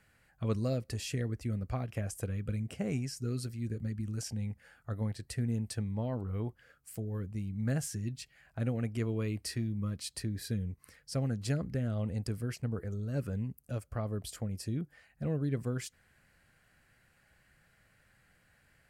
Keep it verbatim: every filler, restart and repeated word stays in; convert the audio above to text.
I would love to share with you on the podcast today, but in case those of you that may be listening are going to tune in tomorrow for the message, I don't want to give away too much too soon. So I want to jump down into verse number eleven of Proverbs twenty-two, and I want to read a verse.